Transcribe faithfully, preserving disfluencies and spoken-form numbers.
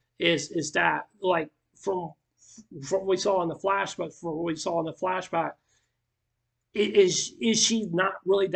is is that, like, from, from what we saw in the flashback, from what we saw in the flashback, is is she not really